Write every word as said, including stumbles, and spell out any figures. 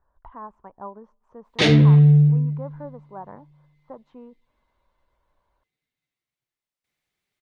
past my eldest sister's house. Will you give her this letter? Said she.